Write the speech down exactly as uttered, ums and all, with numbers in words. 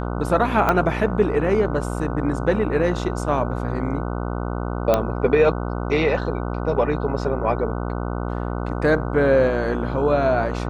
بصراحة أنا بحب القراية، بس بالنسبة لي القراية شيء صعب، فاهمني؟ فاهمك. طب ايه أك- ايه اخر كتاب قريته مثلا وعجبك؟ كتاب آه، اللي هو